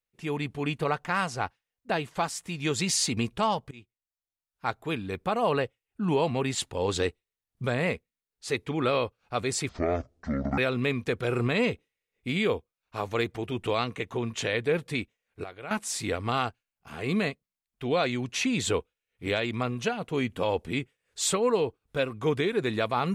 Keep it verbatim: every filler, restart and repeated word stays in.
Ti ho ripulito la casa dai fastidiosissimi topi. A quelle parole l'uomo rispose: beh, se tu lo avessi fatto realmente per me, io avrei potuto anche concederti la grazia, ma, ahimè, tu hai ucciso e hai mangiato i topi solo per godere degli avanzi